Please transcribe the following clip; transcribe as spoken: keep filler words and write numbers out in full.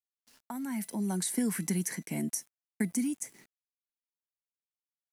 Anna heeft onlangs veel verdriet gekend. Verdriet